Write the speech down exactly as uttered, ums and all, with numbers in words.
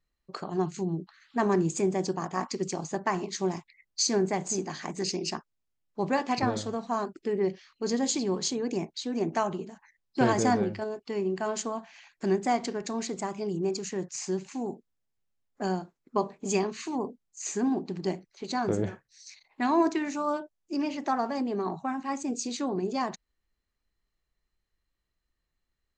渴望的父母，那么你现在就把他这个角色扮演出来，适用在自己的孩子身上。我不知道他这样说对的话，对对，我觉得是有是有点是有点道理的。就好像你对对对，刚刚对你刚刚说，可能在这个中式家庭里面，就是慈父，呃，不，严父慈母，对不对？是这样子的。对，然后就是说，因为是到了外面嘛，我忽然发现，其实我们亚洲。